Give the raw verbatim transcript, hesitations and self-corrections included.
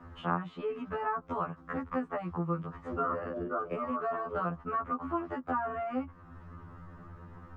Așa, și eliberator. Cred că ăsta e cuvântul. Eliberator. Mi-a plăcut foarte tare